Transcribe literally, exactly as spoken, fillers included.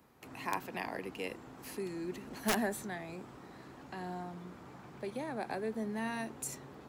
half an hour to get food last night. Um, but yeah, but other than that,